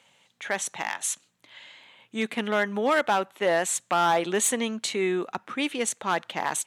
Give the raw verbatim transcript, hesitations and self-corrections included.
trespass. You can learn more about this by listening to a previous podcast